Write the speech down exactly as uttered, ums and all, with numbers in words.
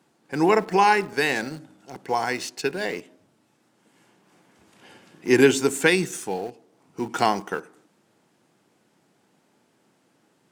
And what applied then applies today. It is the faithful who conquer.